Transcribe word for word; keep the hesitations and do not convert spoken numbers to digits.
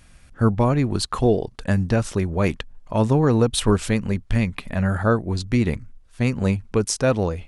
Her body was cold and deathly white, although her lips were faintly pink and her heart was beating, faintly but steadily.